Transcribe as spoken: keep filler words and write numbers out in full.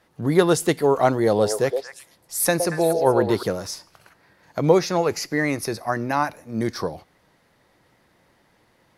realistic or unrealistic, sensible or ridiculous. Emotional experiences are not neutral.